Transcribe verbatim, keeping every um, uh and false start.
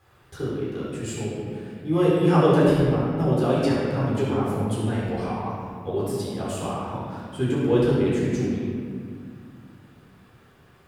特别的去说明，因为银行都有在听嘛，那我只要一讲，他们就把它封住，那也不好啊，我自己也要刷哈，所以就不会特别去注意。